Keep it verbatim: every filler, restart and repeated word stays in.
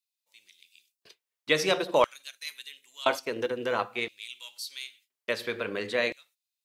मिलेगी। जैसे ही आप इसको ऑर्डर करते हैं विद इन टू आवर्स के अंदर अंदर आपके मेल बॉक्स में टेस्ट पेपर मिल जाएगा।